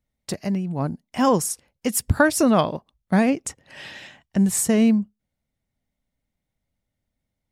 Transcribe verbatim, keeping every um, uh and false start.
to anyone else. It's personal, right? And the same